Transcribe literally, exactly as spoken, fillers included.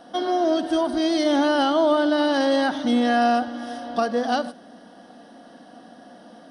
يموت فيها ولا يحيا قد أف